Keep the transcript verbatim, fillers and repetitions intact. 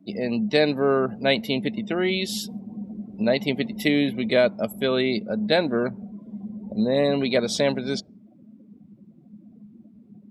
in Denver nineteen fifty-threes. nineteen fifty-twos, we got a Philly, a Denver, and then we got a San Francisco.